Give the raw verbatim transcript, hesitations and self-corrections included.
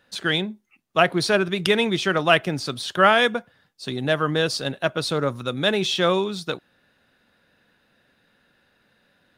screen. Like we said at the beginning, be sure to like and subscribe so you never miss an episode of the many shows that